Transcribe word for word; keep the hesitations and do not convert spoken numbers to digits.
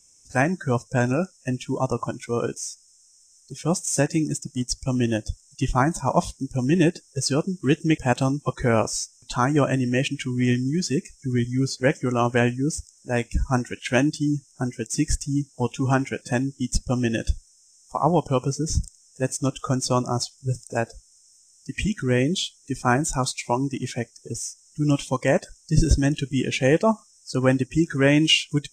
sine curve panel and two other controls. The first setting is the beats per minute. It defines how often per minute a certain rhythmic pattern occurs. To tie your animation to real music, you will use regular values like one hundred twenty, one hundred sixty or two hundred ten beats per minute. For our purposes, let's not concern us with that. The peak range defines how strong the effect is. Do not forget, this is meant to be a shader, so when the peak range would